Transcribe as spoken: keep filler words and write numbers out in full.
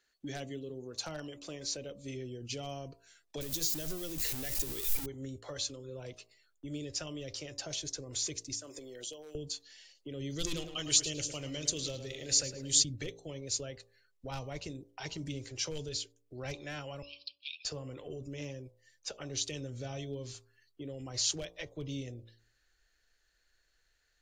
You have your little retirement plan set up via your job, but it just never really connected with, with me personally. Like, you mean to tell me I can't touch this till I'm sixty something years old? You know, you really don't understand the fundamentals of it. And it's like when you see Bitcoin, it's like, wow, I can I can be in control of this right now. I don't have to wait till I'm an old man to understand the value of, you know, my sweat equity and